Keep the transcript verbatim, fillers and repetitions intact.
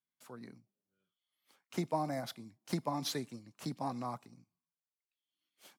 for you. Keep on asking, keep on seeking, keep on knocking.